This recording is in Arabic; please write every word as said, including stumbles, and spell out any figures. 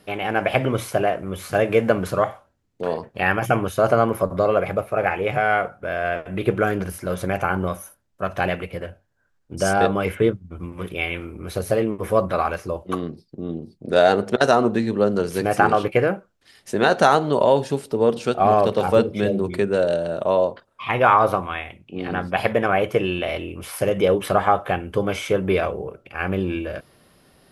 يعني انا بحب المسلسلات المسلسلات جدا بصراحه. اه. يعني مثلا المسلسلات اللي انا المفضله اللي بحب اتفرج عليها بيكي بلايندرز، لو سمعت عنه اتفرجت عليه قبل كده. س... ده ماي فيف، يعني مسلسلي المفضل على الاطلاق. مم. مم. ده انا سمعت عنه بيكي بلايندرز ده سمعت عنه قبل كتير. كده. سمعت عنه اه، وشفت برضه شوية اه، بتاع توم مقتطفات منه شيلبي. كده. اه. حاجه عظمه يعني. انا مم. بحب نوعيه ال- المسلسلات دي قوي بصراحه. كان توماس شيلبي او عامل